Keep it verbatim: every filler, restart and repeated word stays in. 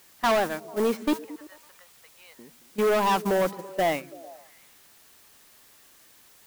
However, when you seek into this again, you will have more to say.